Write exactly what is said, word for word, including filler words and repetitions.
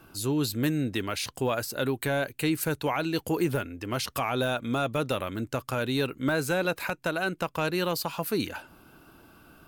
زوز من دمشق، وأسألك كيف تعلق إذن دمشق على ما بدر من تقارير ما زالت حتى الآن تقارير صحفية؟